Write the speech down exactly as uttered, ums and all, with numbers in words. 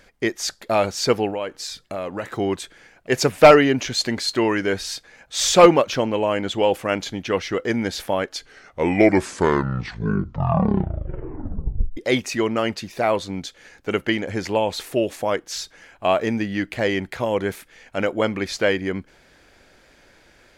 its uh, civil rights uh, record. It's a very interesting story, this. So much on the line as well for Anthony Joshua in this fight. A lot of fans will be eighty or ninety thousand that have been at his last four fights uh, in the U K, in Cardiff and at Wembley Stadium.